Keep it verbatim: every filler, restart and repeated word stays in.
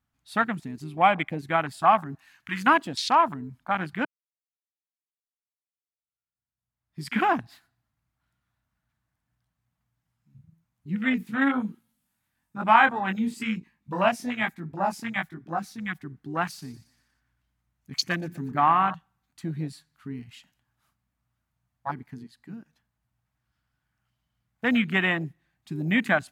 circumstances. Why? Because God is sovereign. But He's not just sovereign. God is good. He's good. You read through the Bible and you see blessing after blessing after blessing after blessing extended from God to His creation. Why? Because He's good. Then you get into the New Testament